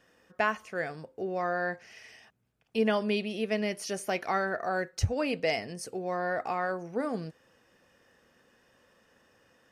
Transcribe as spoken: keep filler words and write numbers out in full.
bathroom, or, you know, maybe even it's just like our, our toy bins or our room.